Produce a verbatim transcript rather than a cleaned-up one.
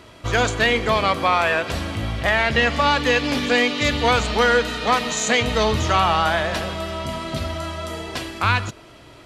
Just ain't gonna buy it. And if I didn't think it was worth one single try, I'd